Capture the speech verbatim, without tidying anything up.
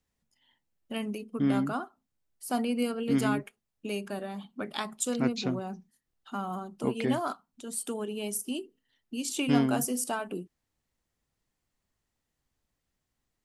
रणदीप हुड्डा हम्म। का। सनी देओल ने हम्म। जाट प्ले करा है बट एक्चुअल में अच्छा। वो है। हाँ तो ये ओके। ना जो स्टोरी है इसकी, ये श्रीलंका हम्म। से स्टार्ट हुई।